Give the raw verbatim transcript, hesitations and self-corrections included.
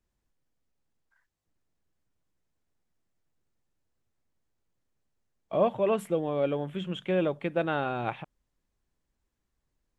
اه خلاص، لو لو مفيش مشكلة، لو كده انا